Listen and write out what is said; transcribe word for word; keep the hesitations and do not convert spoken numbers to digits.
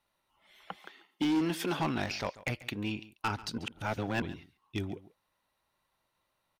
Un ffynhonnell o egni adnabod yw